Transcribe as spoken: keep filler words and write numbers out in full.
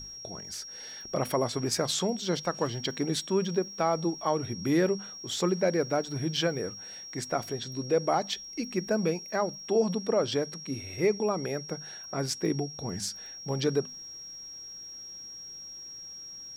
Para falar sobre esse assunto, já está com a gente aqui no estúdio o deputado Áureo Ribeiro, do Solidariedade do Rio de Janeiro, que está à frente do debate e que também é autor do projeto que regulamenta as stablecoins. Bom dia, deputado.